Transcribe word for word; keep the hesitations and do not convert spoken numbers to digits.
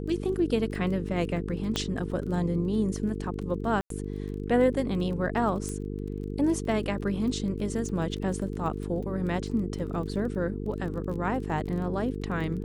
We think we get a kind of vague apprehension of what London means from the top of a bus better than anywhere else, and this vague apprehension is as much as the thoughtful or imaginative observer will ever arrive at in a lifetime.